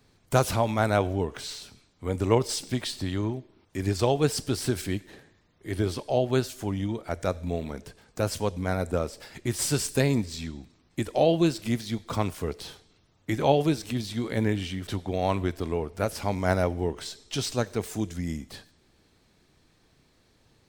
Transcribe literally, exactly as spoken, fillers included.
That's how manna works. When the Lord speaks to you, it is always specific. It is always for you at that moment. That's what manna does. It sustains you. It always gives you comfort. It always gives you energy to go on with the Lord. That's how manna works, just like the food we eat.